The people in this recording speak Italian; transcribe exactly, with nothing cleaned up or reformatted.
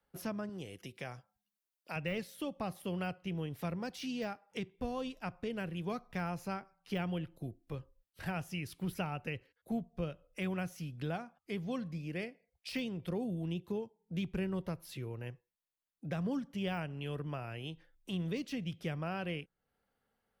magnetica. Adesso passo un attimo in farmacia e poi appena arrivo a casa chiamo il C U P. Ah sì, scusate, C U P è una sigla e vuol dire Centro Unico di Prenotazione. Da molti anni ormai, invece di chiamare